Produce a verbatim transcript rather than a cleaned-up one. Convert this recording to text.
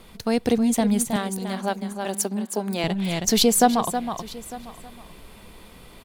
tvoje první zaměstnání na hlavní pracovní poměr, což je sama